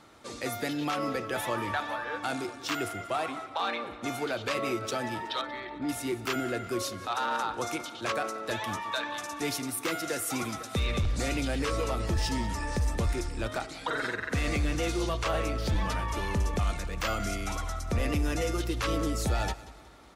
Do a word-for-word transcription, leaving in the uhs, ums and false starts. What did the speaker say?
Es ben manu bedra following. Ame chile fu party. Niveau la bede jungie. Mi si e gonu la gushi. Walk it like a talkie. Station is sketchy da city. Meaning a nigga van gushi. Walk it like a meaning a nigga van party. Shumarato. I'm a dummy. Meaning a nigga te Jimmy swag.